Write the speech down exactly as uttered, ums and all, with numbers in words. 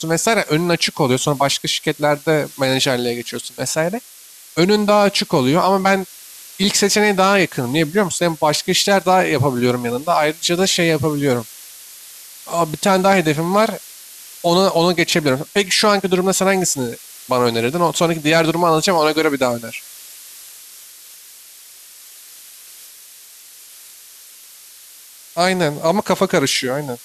vesaire, önün açık oluyor. Sonra başka şirketlerde menajerliğe geçiyorsun vesaire. Önün daha açık oluyor ama ben ilk seçeneğe daha yakınım. Niye biliyor musun? Hem başka işler daha yapabiliyorum yanında. Ayrıca da şey yapabiliyorum. Aa, bir tane daha hedefim var. Onu, onu geçebilirim. Peki şu anki durumda sen hangisini bana önerirdin? O sonraki diğer durumu anlatacağım. Ona göre bir daha öner. Aynen ama kafa karışıyor aynen.